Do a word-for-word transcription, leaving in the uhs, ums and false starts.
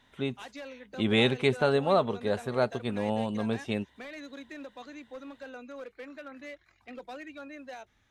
Flits. Y ver qué está de moda, porque hace rato que no, no me siento.